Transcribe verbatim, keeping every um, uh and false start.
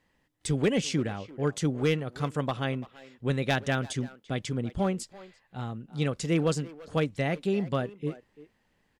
to win a shootout or to win a come from behind when they got down to by too many points. Um, you know, today wasn't quite that game, but it,